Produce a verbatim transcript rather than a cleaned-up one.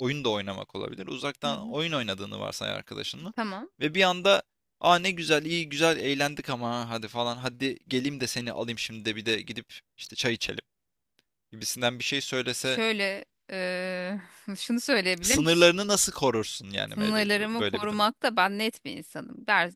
oyun da oynamak olabilir. Hı Uzaktan hı. oyun oynadığını varsay arkadaşınla. Tamam. Ve bir anda aa ne güzel iyi güzel eğlendik ama ha, hadi falan hadi geleyim de seni alayım şimdi de bir de gidip işte çay içelim gibisinden bir şey söylese Şöyle eee, şunu söyleyebilirim. sınırlarını nasıl korursun yani böyle, Sınırlarımı böyle bir durum. korumakta ben net bir insanım. Der,